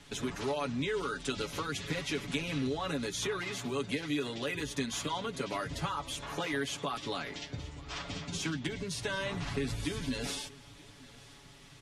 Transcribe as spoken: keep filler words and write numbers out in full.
As we draw nearer to the first pitch of game one in the series, we'll give you the latest installment of our Topps Player Spotlight. Sir Dudenstein, his dudeness